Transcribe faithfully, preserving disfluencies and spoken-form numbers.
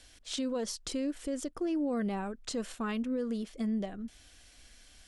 She was too physically worn out to find relief in them.